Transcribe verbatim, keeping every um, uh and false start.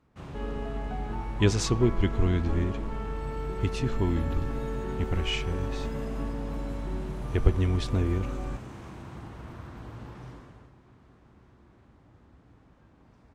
Я за собой прикрою дверь и тихо уйду, не прощаясь. Я поднимусь наверх.